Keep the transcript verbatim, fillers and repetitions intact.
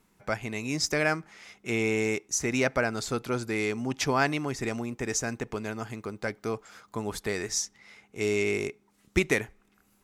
página en Instagram. Eh, sería para nosotros de mucho ánimo y sería muy interesante ponernos en contacto con ustedes. Eh, Peter.